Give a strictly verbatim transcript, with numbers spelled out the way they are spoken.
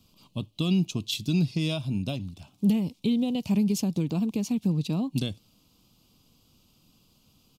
어떤 조치든 해야 한다입니다. 네, 일면의 다른 기사들도 함께 살펴보죠. 네.